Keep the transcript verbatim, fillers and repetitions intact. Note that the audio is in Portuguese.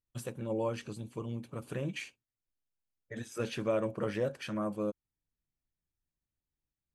as tecnológicas não foram muito para frente. Eles desativaram um projeto que chamava